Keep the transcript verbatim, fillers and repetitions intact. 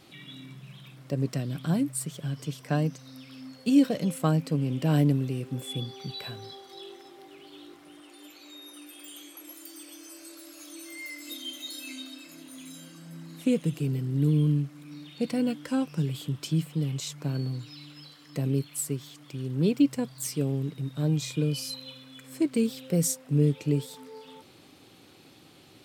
damit deine Einzigartigkeit ihre Entfaltung in deinem Leben finden kann. Wir beginnen nun mit einer körperlichen tiefen Entspannung, damit sich die Meditation im Anschluss für dich bestmöglich